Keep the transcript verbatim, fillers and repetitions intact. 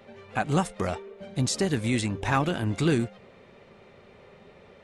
At Loughborough, instead of using powder and glue,